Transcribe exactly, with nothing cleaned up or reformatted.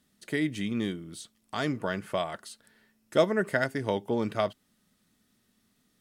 K G News. I'm Brent Fox. Governor Kathy Hochul and top